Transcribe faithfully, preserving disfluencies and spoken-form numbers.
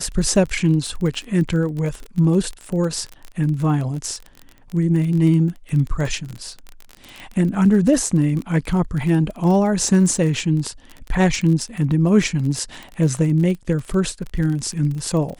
perceptions which enter with most force and violence we may name impressions. And under this name I comprehend all our sensations, passions, and emotions as they make their first appearance in the soul.